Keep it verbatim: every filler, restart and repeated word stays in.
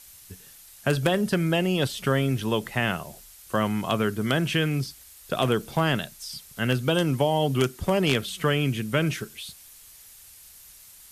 has been to many a strange locale, from other dimensions to other planets, and has been involved with plenty of strange adventures.